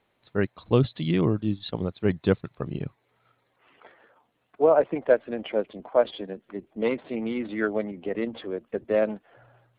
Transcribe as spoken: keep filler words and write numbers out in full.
that's very close to you, or do you do someone that's very different from you? Well, I think that's an interesting question. It, it may seem easier when you get into it, but then